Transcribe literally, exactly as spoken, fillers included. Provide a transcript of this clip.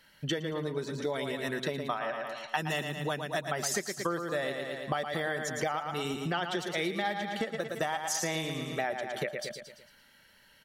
genuinely was enjoying it, entertained by it. And then when at my sixth birthday, my parents got me not just a magic kit, but that same magic kit.